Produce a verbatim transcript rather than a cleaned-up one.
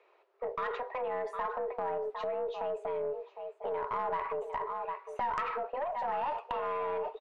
entrepreneur, self-employed, dream chasing, you know, all that kind of stuff. So I hope you enjoy it, and